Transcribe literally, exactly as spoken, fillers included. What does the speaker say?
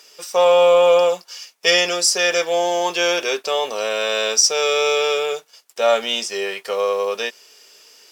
fort, et nous célébrons Dieu de tendresse, ta miséricorde.